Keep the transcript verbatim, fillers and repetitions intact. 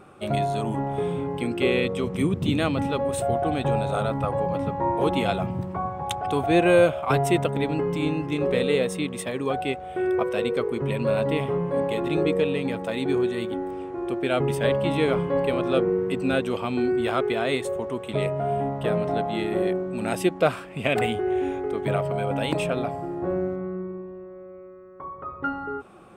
ज़रूर, क्योंकि जो व्यू थी ना, मतलब उस फ़ोटो में जो नज़ारा था वो मतलब बहुत ही आला। तो फिर आज से तकरीबन तीन दिन पहले ऐसे ही डिसाइड हुआ कि अफ्तारी का कोई प्लान बनाते हैं, गैदरिंग भी कर लेंगे, अफ्तारी भी हो जाएगी। तो फिर आप डिसाइड कीजिएगा कि मतलब इतना जो हम यहाँ पे आए इस फ़ोटो के लिए, क्या मतलब ये मुनासिब था या नहीं। तो फिर आप हमें बताइए इंशाल्लाह।